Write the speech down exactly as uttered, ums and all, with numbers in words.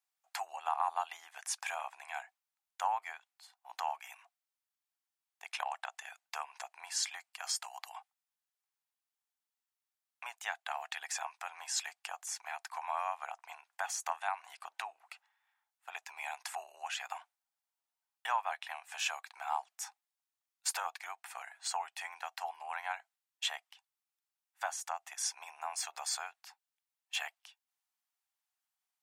Tåla alla livets prövningar, dag ut och dag in. Det är klart att det är dömt att misslyckas då och då. Mitt hjärta har till exempel misslyckats med att komma över att min bästa vän gick och dog för lite mer än två år sedan. Jag har verkligen försökt med allt. Stödgrupp för sorgtyngda tonåringar, check. Festa tills minnen suddas ut, check.